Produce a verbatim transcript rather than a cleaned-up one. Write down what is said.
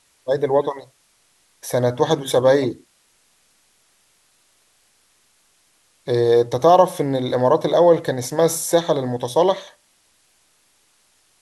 العيد الوطني سنة واحد وسبعين. إيه، انت تعرف ان الامارات الاول كان اسمها الساحل المتصالح؟